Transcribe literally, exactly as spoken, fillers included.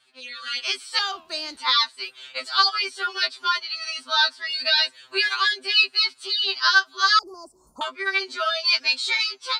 It's so fantastic. It's always so much fun to do these vlogs for you guys. We are on day fifteen of Vlogmas. Hope you're enjoying it. Make sure you check